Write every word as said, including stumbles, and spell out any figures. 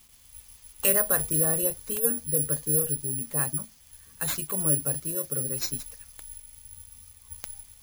Era partidaria activa del Partido Republicano, así como del Partido Progresista.